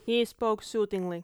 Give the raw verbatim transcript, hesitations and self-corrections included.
He spoke soothingly.